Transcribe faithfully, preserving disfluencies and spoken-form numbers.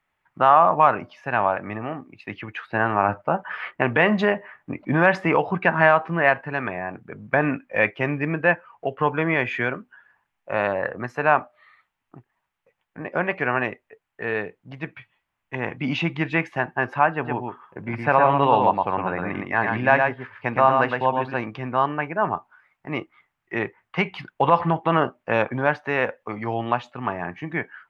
Daha var, iki sene var minimum. İşte iki buçuk senen var hatta. Yani bence üniversiteyi okurken hayatını erteleme yani. Ben e, kendimi de o problemi yaşıyorum. E, mesela hani örnek veriyorum, hani e, gidip e, bir işe gireceksen hani sadece bu bu e, bilgisayar alanında da olmak zorunda değil. Yani, yani illa ki kendi alanında iş bulabilirsen kendi alanına gir ama hani e, tek odak noktanı e, üniversiteye yoğunlaştırma yani. Çünkü